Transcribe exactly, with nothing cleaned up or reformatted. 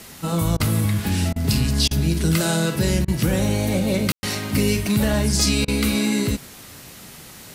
Teach me to love and recognize you.